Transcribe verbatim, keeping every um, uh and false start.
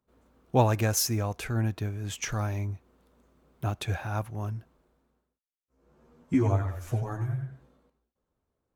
Well, I guess the alternative is trying not to have one. You are a foreigner?